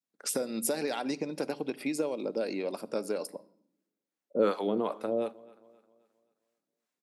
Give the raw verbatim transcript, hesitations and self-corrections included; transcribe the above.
كان سهل عليك ان انت تاخد الفيزا ولا ده ايه، ولا خدتها ازاي اصلا؟ آه، هو انا وقتها